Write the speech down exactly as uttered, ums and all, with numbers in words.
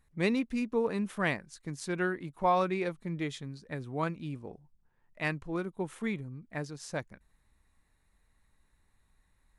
Many people in France consider equality of conditions as one evil, and political freedom as a second.